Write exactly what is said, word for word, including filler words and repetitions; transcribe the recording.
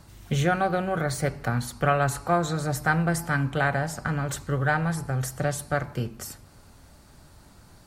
Jo no dono receptes, però les coses estan bastant clares en els programes dels tres partits.